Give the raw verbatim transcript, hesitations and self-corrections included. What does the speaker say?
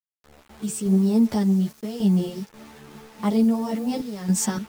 y cimientan mi fe en Él, a renovar mi alianza